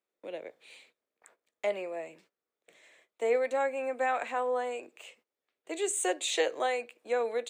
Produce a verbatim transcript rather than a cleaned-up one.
whatever. Anyway, they were talking about how, like, they just said shit like, yo, Rich